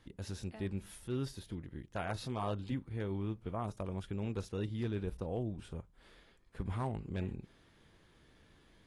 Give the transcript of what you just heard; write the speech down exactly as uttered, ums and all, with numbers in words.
Altså sådan, ja. Det er den fedeste studieby. Der er så meget liv herude. Bevares, der er der måske nogen, der stadig higer lidt efter Aarhus og København, men